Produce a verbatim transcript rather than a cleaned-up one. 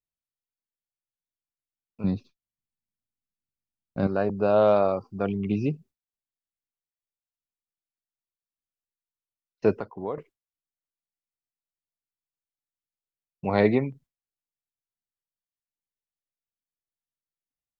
ماشي. اللعيب ده في الدوري الإنجليزي. ستة كبار. مهاجم.